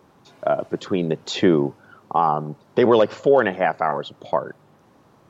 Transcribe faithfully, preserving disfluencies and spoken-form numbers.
uh, between the two. Um, they were like four and a half hours apart.